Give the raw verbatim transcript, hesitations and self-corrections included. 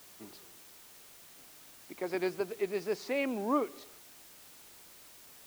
Because it is the, it is the same root